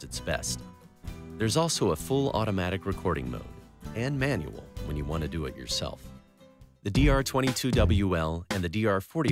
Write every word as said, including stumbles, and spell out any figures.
its best. There's also a full automatic recording mode and manual when you want to do it yourself. The D R twenty-two W L and the D R forty